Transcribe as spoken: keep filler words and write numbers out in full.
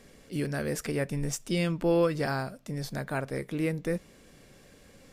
Y una vez que ya tienes tiempo, ya tienes una carta de clientes,